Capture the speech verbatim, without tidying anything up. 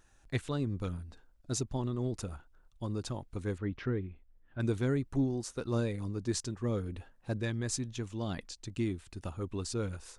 A flame burned, as upon an altar, on the top of every tree, and the very pools that lay on the distant road had their message of light to give to the hopeless earth.